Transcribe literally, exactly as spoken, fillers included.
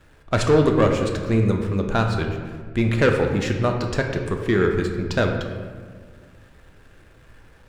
I stole the brushes to clean them from the passage, being careful he should not detect it for fear of his contempt.